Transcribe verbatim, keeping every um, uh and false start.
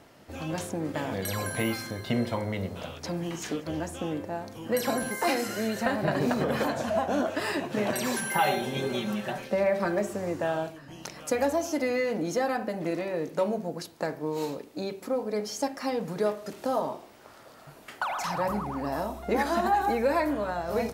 반갑습니다. 네, 저는 베이스 김정민입니다. 정민 씨 반갑습니다. 네, 저는 보컬 이장아입니다. 네, 기타 이민기입니다. 네, 반갑습니다. 제가 사실은 이자람 밴드를 너무 보고 싶다고 이 프로그램 시작할 무렵부터 자람이 몰라요? 이거, 이거 한 거야. 왜